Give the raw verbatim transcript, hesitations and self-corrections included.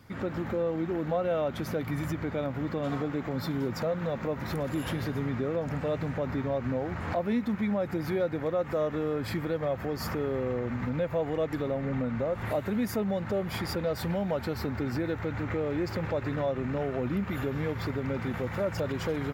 Pentru că urmarea acestei achiziții pe care am făcut-o la nivel de Consiliu Județean, aproximativ cinci sute de mii de euro, am cumpărat un patinoar nou. A venit un pic mai târziu, e adevărat, dar și vremea a fost nefavorabilă la un moment dat. A trebuit să-l montăm și să ne asumăm această întârziere pentru că este un patinoar nou olimpic de o mie opt sute de metri pătrați, are șaizeci